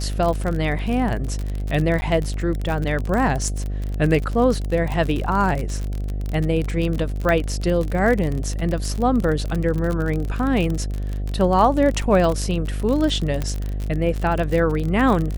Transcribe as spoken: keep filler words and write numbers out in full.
books fell from their hands, and their heads drooped on their breasts, and they closed their heavy eyes. And they dreamed of bright still gardens, and of slumbers under murmuring pines, till all their toil seemed foolishness, and they thought of their renown